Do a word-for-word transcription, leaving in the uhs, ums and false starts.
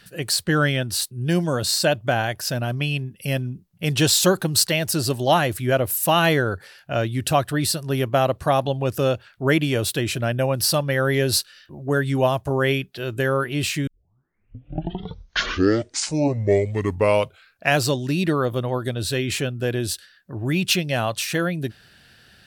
experienced numerous setbacks, and I mean in in just circumstances of life. You had a fire. Uh, you talked recently about a problem with a radio station. I know in some areas where you operate, uh, there are issues. Talk for a moment about, as a leader of an organization that is reaching out, sharing the